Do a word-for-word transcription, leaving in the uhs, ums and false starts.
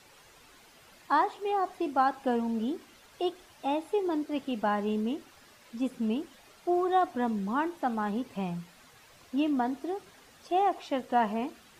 आज मैं आपसे बात करूंगी एक ऐसे मंत्र के बारे में जिसमें पूरा ब्रह्मांड समाहित है। ये मंत्र छह अक्षर का है